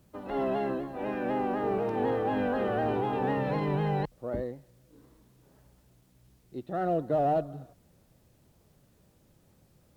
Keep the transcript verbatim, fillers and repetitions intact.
Pray. Eternal God,